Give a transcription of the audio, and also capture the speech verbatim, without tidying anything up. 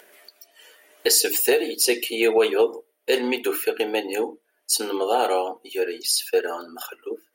Asebter yettak-iyi wayeḍ almi d-ufiɣ iman-iw ttnemḍareɣ gar yisefra n Mexluf.